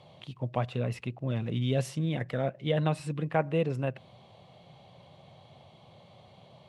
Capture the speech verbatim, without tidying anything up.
que compartilhar isso aqui com ela. E assim, aquela, e as nossas brincadeiras, né?